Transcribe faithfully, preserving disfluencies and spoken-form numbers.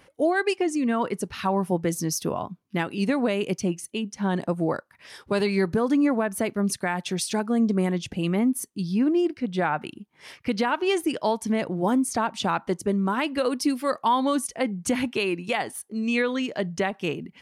or because you know it's a powerful business tool. Now, either way, it takes a ton of work. Whether you're building your website from scratch or struggling to manage payments, you need Kajabi. Kajabi is the ultimate one-stop shop that's been my go-to for almost a decade. Yes, nearly a decade.